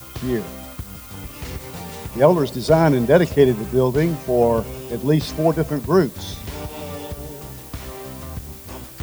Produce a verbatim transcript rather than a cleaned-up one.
year. The elders designed and dedicated the building for at least four different groups.